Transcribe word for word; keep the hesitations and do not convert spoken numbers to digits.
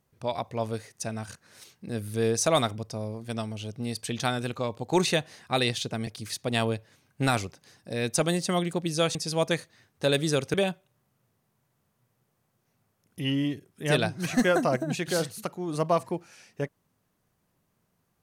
po Apple'owych cenach w salonach, bo to wiadomo, że nie jest przeliczane tylko po kursie, ale jeszcze tam jakiś wspaniały narzut. Co będziecie mogli kupić za osiemset złotych? Telewizor Trybie. I ja, Tyle. Mi się, tak, mi się kojarzy z taką zabawką, jak